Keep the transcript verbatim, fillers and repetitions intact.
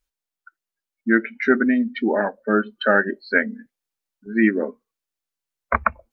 You're contributing to our first target segment. Zero.